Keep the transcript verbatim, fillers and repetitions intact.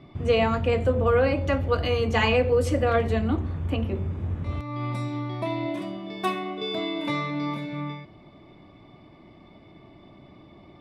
যে আমাকে এত বড় একটা জায়গায় পৌঁছে দেওয়ার জন্য। Thank you.